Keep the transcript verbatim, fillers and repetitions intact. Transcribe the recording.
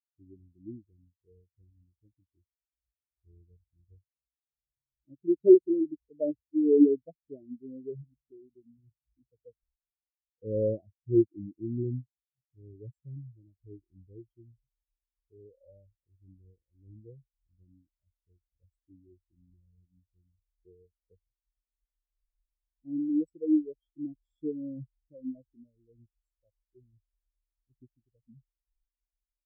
beginning to lose them uh, playing in the championship. So that's okay. And can you tell us a little bit about uh, your background? Uh, where have you played in uh, uh, I played in England, uh, West Ham, then I played in Belgium, so uh, I was in the loan there, and then I played the last two years in uh, New Zealand. Uh, and yesterday you watched the match uh, playing like in Ireland. What did you think about me?